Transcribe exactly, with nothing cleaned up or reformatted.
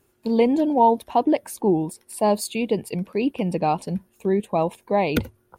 The Lindenwold Public Schools serve students in pre-kindergarten through twelfth grade.